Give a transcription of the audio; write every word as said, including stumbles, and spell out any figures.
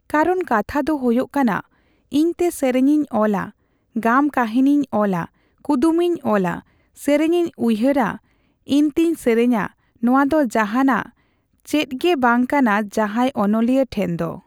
ᱠᱟᱨᱚᱱ ᱠᱟᱛᱷᱟ ᱫᱚ ᱦᱳᱭᱳᱜ ᱠᱟᱱᱟ ᱤᱧᱛᱮ ᱥᱮᱨᱮᱧᱤᱧ ᱚᱞᱟ, ᱜᱟᱢ ᱠᱟᱹᱦᱱᱤᱧ ᱚᱞᱟ, ᱠᱩᱫᱩᱢᱤᱧ ᱚᱞᱟ, ᱥᱮᱨᱮᱧᱤᱧ ᱩᱭᱦᱟᱹᱨᱟ, ᱤᱧᱛᱮᱧ ᱥᱮᱨᱮᱧᱟ ᱱᱚᱣᱟ ᱫᱚ ᱡᱟᱦᱟᱱᱟᱜ ᱪᱮᱫᱜᱮ ᱵᱟᱝ ᱠᱟᱱᱟ ᱡᱟᱦᱟᱸᱭ ᱚᱱᱚᱞᱤᱭᱟᱹ ᱴᱷᱮᱱ ᱫᱚ᱾